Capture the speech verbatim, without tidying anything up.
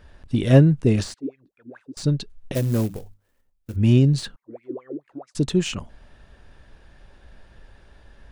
The end they esteemed beneficent and noble, the means regularly constitutional.